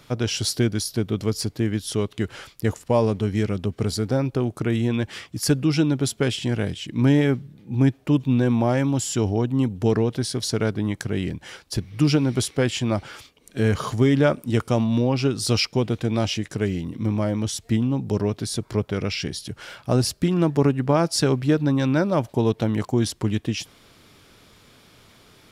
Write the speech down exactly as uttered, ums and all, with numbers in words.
з шістдесят до двадцяти відсотків, як впала довіра до президента України. І це дуже небезпечні речі. Ми, ми тут не маємо сьогодні боротися всередині країн. Це дуже небезпечна хвиля, яка може зашкодити нашій країні. Ми маємо спільно боротися проти рашистів. Але спільна боротьба – це об'єднання не навколо там якоїсь політичної